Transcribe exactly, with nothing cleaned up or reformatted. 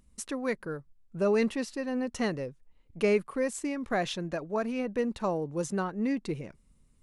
Mister Wicker, though interested and attentive, gave Chris the impression that what he had been told was not new to him.